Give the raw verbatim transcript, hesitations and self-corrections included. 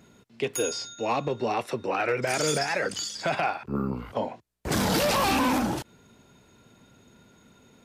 Get this. Blah, blah, blah, for bladder, batter, batter. Haha. Oh.